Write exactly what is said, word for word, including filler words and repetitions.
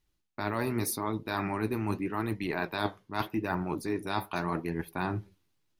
برای مثال در مورد مدیران بیادب وقتی در موضع ضعف قرار گرفتند